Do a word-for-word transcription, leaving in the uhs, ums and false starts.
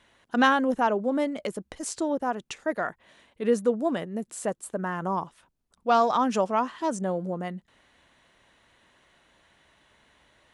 A man without a woman is a pistol without a trigger. It is the woman that sets the man off. Well, Enjolras has no woman.